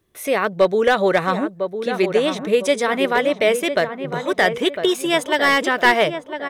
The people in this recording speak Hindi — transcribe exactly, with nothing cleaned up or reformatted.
से आग बबूला हो रहा हूँ कि विदेश भेजे जाने वाले पैसे पर बहुत अधिक टी सी एस लगाया जाता है।